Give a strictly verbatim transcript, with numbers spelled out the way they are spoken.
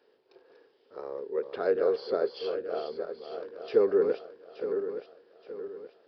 uh, with titles such um, Children, Children, Children.